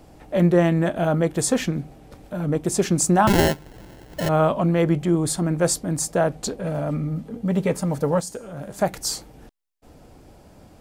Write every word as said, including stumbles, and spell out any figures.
and then uh, make decision, uh, make decisions now uh, on maybe do some investments that um, mitigate some of the worst uh, effects.